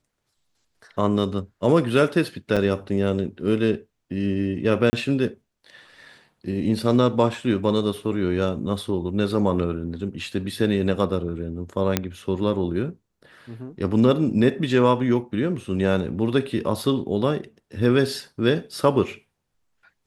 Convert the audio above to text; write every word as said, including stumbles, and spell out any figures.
Anladım. Ama güzel tespitler yaptın yani. Öyle e, ya ben şimdi e, insanlar başlıyor bana da soruyor ya nasıl olur, ne zaman öğrenirim, işte bir seneye ne kadar öğrenirim falan gibi sorular oluyor. Hı hı. Ya bunların net bir cevabı yok biliyor musun? Yani buradaki asıl olay heves ve sabır.